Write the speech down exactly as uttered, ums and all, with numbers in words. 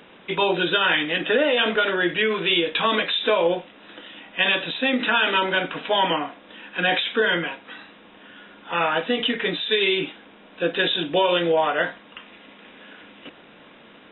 design, and today I'm going to review the atomic stove, and at the same time I'm going to perform a, an experiment. Uh, I think you can see that this is boiling water.